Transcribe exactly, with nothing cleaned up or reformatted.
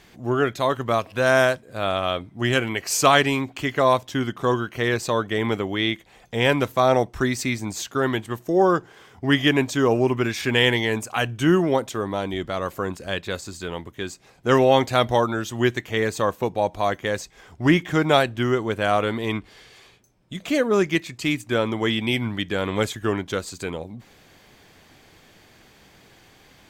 We're going to talk about that. Uh, we had an exciting kickoff to the Kroger K S R Game of the Week and the final preseason scrimmage. Before we get into a little bit of shenanigans, I do want to remind you about our friends at Justice Dental because they're longtime partners with the K S R Football Podcast. We could not do it without them, and you can't really get your teeth done the way you need them to be done unless you're going to Justice Dental.